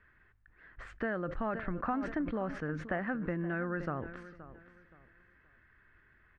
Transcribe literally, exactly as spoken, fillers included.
Still, apart from constant losses, there have been no results.